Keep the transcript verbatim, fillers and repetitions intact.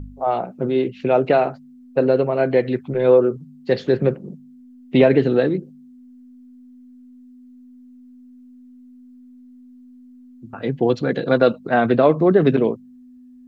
हाँ, अभी फिलहाल क्या चल रहा है तुम्हारा डेड लिफ्ट में और चेस्ट प्रेस में? पीआर क्या चल रहा है अभी? भाई बहुत बेटर, मतलब विदाउट रोड या विद रोड?